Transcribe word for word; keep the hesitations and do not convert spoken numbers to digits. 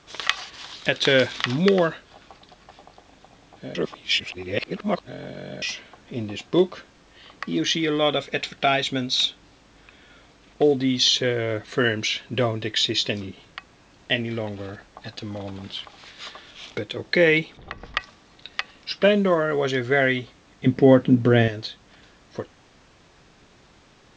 at uh, more uh, in this book. You see a lot of advertisements. All these uh, firms don't exist any any longer at the moment. But okay. Splendor was a very important brand